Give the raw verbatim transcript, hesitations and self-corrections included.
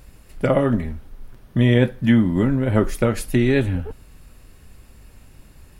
dag med et duren ved høgstdagstider.